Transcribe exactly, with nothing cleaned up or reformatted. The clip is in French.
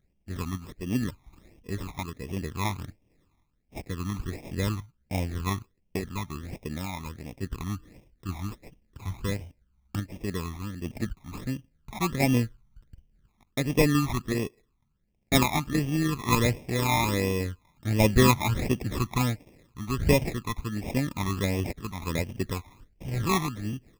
Pyramide Batteline est en train de caser les genres. La pyramide festival a environ, au-delà de justement la volonté permis, de juste transfert un petit peu d'argent de trucs qui sont programmés. En tout cas, nous, c'était alors un plaisir et à la fois euh, un labeur assez conséquent de faire cette autre émission, en les enregistrer dans un laps de temps très réduit,